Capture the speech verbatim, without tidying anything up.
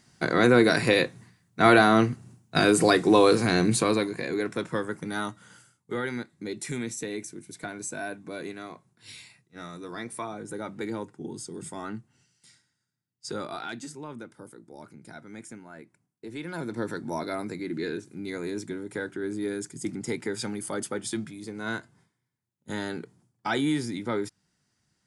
I thought I got hit. Now we're down as like low as him. So I was like, okay, we gotta play perfectly now. We already made two mistakes, which was kind of sad, but you know, you know the rank fives, they got big health pools, so we're fine. So uh, I just love that perfect blocking cap. It makes him like, if he didn't have the perfect block, I don't think he'd be as, nearly as good of a character as he is, because he can take care of so many fights by just abusing that. And I use, you probably